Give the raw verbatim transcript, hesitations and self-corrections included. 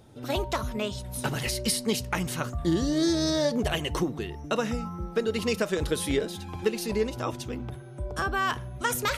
Bringt doch nichts. Aber das ist nicht einfach irgendeine Kugel. Aber hey, wenn du dich nicht dafür interessierst, will ich sie dir nicht aufzwingen. Aber was macht